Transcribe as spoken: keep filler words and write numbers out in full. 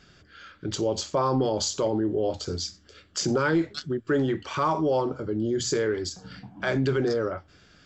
and towards far more stormy waters. Tonight, we bring you part one of a new series, End of an Era.